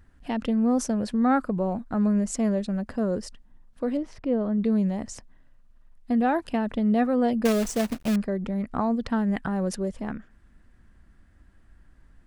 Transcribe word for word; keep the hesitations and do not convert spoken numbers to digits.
Captain Wilson was remarkable among the sailors on the coast for his skill in doing this, and our captain never let go a second anchor during all the time that I was with him.